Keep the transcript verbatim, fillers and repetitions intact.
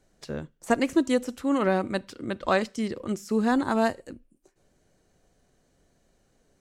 Das hat nichts mit dir zu tun oder mit, mit euch, die uns zuhören, aber